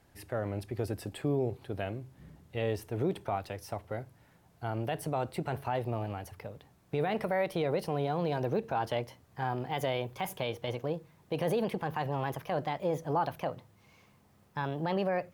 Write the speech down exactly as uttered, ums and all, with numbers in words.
experiments, because it's a tool to them, is the Root project software. Um, that's about two point five million lines of code. We ran Coverity originally only on the Root project um, as a test case, basically, because even two point five million lines of code, that is a lot of code. Um, when we were